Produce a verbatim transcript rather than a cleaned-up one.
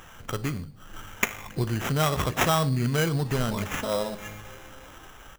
כדין. עוד לפני הרחצה ממל מודיעני.